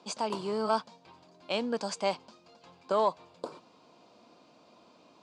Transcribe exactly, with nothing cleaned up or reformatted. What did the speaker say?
した理由は演舞としてどう？